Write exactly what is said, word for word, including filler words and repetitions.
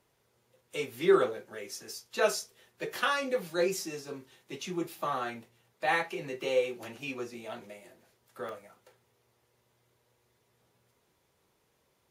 a virulent racist, just the kind of racism that you would find back in the day when he was a young man growing up.